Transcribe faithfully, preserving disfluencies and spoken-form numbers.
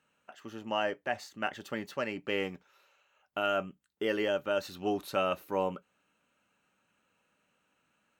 which was my best match of twenty twenty, being um, Ilya versus Walter from